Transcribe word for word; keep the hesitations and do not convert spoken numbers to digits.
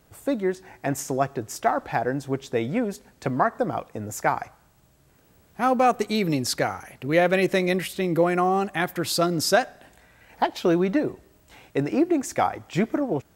figures and selected star patterns which they used to mark them out in the sky. How about the evening sky? Do we have anything interesting going on after sunset? Actually, we do. In the evening sky, Jupiter will